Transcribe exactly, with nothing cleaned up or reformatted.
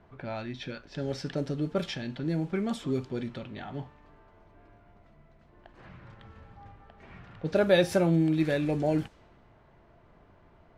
Calice, siamo al settantadue per cento, andiamo prima su e poi ritorniamo. Potrebbe essere un livello molto